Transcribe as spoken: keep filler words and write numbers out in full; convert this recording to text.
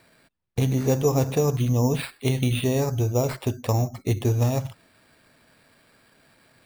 Et les adorateurs d'Innos érigèrent de vastes temples et devinrent